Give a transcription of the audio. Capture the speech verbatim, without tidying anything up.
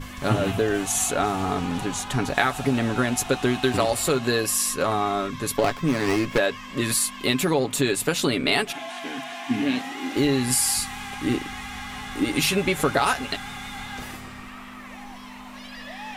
Uh, there's um, there's tons of African immigrants, but there, there's also this uh, this black community that is integral to, especially in Manchester, mm-hmm. is it, it shouldn't be forgotten.